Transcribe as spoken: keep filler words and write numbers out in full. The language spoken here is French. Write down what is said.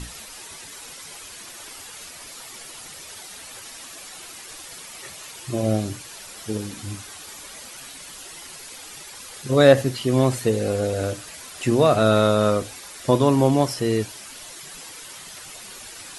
Ouais, ouais, effectivement, c'est, euh, tu vois, euh, pendant le moment, c'est